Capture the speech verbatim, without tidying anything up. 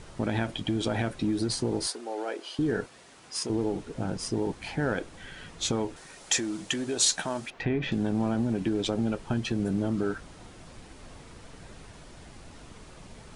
what I have to do is I have to use this little symbol right here. It's a little, uh, it's a little caret. So to do this computation, then what I'm going to do is I'm going to punch in the number